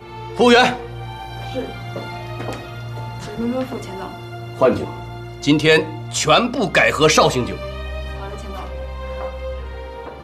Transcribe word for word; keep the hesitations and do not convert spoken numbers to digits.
服务员。是。能不能付钱总？换酒，今天全部改喝绍兴酒。